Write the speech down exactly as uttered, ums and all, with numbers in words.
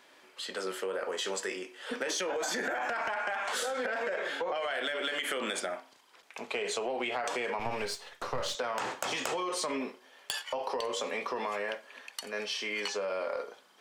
She doesn't feel that way. She wants to eat. Let's show what she... Alright, let, let me film this now. Okay, so what we have here, my mom is crushed down. She's boiled some okra, some inkrumaya, and then she's uh,